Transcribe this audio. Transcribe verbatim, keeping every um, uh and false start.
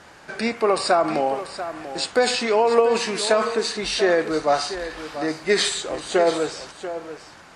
People of Samoa, especially all those who selflessly shared with us their gifts of service.